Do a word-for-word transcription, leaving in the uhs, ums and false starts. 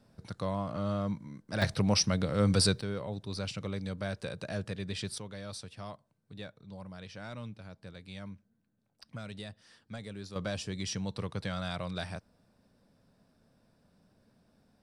a elektromos meg önvezető autózásnak a legnagyobb elterjedését szolgálja az, hogyha ugye normális áron, tehát tényleg ilyen, már ugye megelőzve a belső égésű motorokat olyan áron lehet